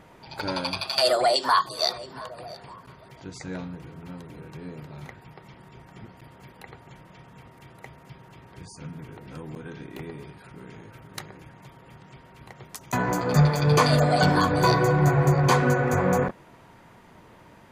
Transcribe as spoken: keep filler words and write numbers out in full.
Okay. eight oh eight Mafia. Just say I'll never know what it is. Like, just I never know what it is. For real, for real. eight oh eight Mafia.